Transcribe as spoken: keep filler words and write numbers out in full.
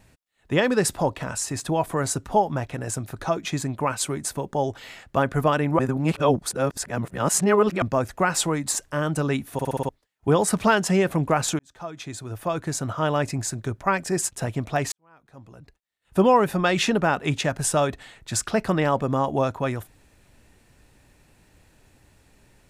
The aim of this podcast is to offer a support mechanism for coaches in grassroots football by providing both grassroots and elite football. We also plan to hear from grassroots coaches with a focus on highlighting some good practice taking place throughout Cumberland. For more information about each episode, just click on the album artwork where you'll